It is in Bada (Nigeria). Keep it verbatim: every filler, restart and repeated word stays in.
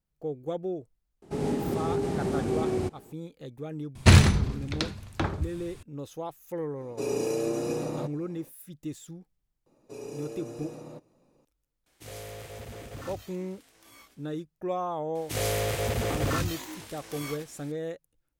kɔ́guabo fa katajua afin ɛjua ne bu lele nɔsua flɔlɔlɔ aŋlo ne fitesu ne ɔte bo ɔkun na iklua ɔ aŋgba ne fita kɔŋgwɛ saŋgɛ